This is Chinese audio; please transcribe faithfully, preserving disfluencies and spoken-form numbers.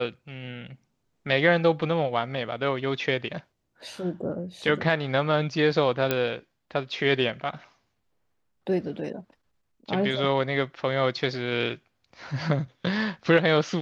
嗯，每个人都不那么完美吧，都有优缺点。是的，是的，就看你能不能接受他的他的缺点吧。对的，对的。就比如而且说我那个朋友确实不是很有素